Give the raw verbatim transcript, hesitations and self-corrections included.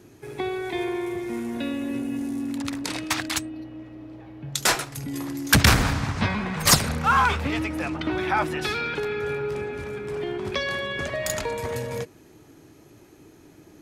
Keep hitting them. We have this.